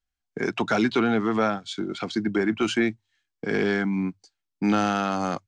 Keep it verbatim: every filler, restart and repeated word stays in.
Ε, το καλύτερο είναι βέβαια σε, σε αυτή την περίπτωση ε, να